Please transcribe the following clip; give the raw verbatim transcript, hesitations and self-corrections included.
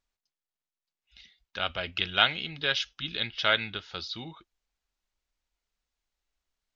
Dabei gelang ihm der spielentscheidende Versuch.